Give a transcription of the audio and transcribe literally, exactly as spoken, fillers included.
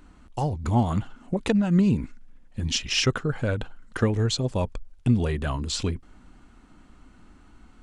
All gone? What can that mean? And she shook her head, curled herself up, and lay down to sleep.